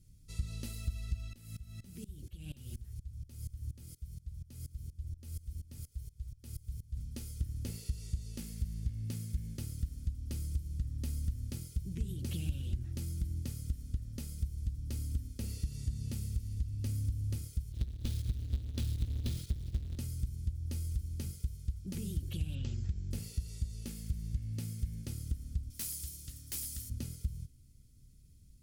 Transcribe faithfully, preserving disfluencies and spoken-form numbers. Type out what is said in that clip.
The Game. The Game. The Game.